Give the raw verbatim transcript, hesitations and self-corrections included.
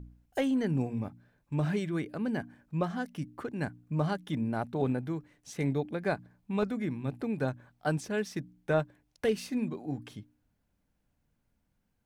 ꯑꯩꯅ ꯅꯣꯡꯃ ꯃꯍꯩꯔꯣꯏ ꯑꯃꯅ ꯃꯍꯥꯛꯀꯤ ꯈꯨꯠꯅ ꯃꯍꯥꯛꯀꯤ ꯅꯥꯇꯣꯟ ꯑꯗꯨ ꯁꯦꯡꯗꯣꯛꯂꯒ ꯃꯗꯨꯒꯤ ꯃꯇꯨꯡꯗ ꯑꯟꯁꯔ ꯁꯤꯠꯇ ꯇꯩꯁꯤꯟꯕ ꯎꯈꯤ꯫